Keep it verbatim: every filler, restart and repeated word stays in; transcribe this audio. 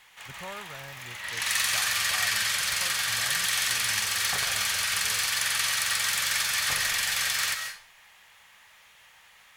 The car ran with its stock body, parked nine steering wheels, and